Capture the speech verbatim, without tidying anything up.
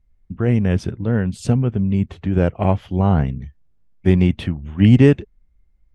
brain, as it learns, some of them need to do that offline. They need to read it